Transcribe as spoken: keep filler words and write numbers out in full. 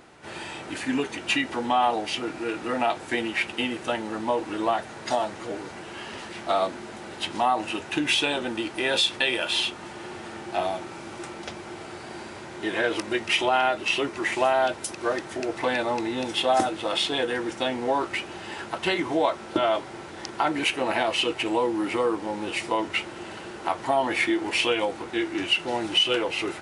If you look at cheaper models, they're not finished anything remotely like the Concorde. Uh, it's models of two seventy S S. Uh, it has a big slide, a super slide, great floor plan on the inside. As I said, everything works. I tell you what, uh, I'm just going to have such a low reserve on this, folks. I promise you it will sell. It, it's going to sell. So if